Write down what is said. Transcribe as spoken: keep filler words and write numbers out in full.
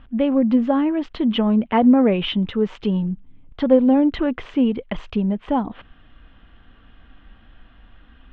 They were desirous to join admiration to esteem, till they learned to exceed esteem itself.